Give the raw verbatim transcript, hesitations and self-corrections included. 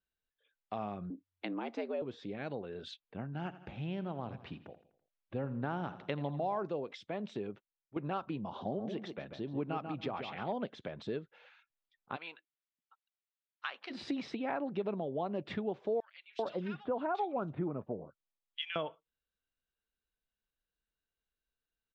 Um, and my takeaway with Seattle is they're not paying a lot of people. They're not. And Lamar, though expensive, would not be Mahomes expensive, would not be Josh Allen expensive. I mean, I can see Seattle giving them a one, a two, a four, and you still, and you still have a one, two, and a four. You know,